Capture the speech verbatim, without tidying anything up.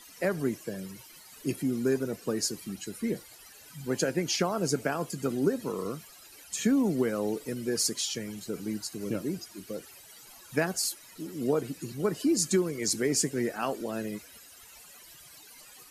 everything if you live in a place of future fear, which I think Sean is about to deliver to Will in this exchange that leads to what yeah. it leads to. But that's what he, what he's doing is basically outlining